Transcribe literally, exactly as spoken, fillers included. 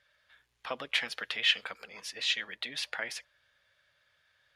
Public transportation companies issue reduced price